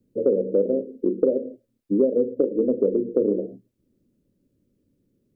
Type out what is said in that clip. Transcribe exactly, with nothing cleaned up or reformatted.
Sobre la terra i prop hi ha restes d'un aqüeducte romà.